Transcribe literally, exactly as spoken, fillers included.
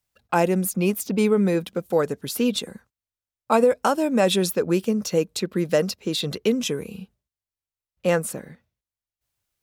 items needs to be removed before the procedure. Are there other measures that we can take to prevent patient injury? Answer: